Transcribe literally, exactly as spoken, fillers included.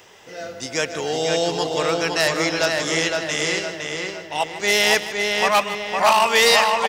දිගටම කරගෙන ඇවිල්ලා තියෙන්නේ අපේ පරම්පරාවේ